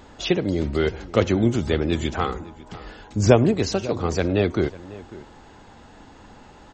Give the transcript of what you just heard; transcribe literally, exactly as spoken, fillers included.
실업용부 거주 운주 때문에 주탄. 잠님께 사초 강사는 내그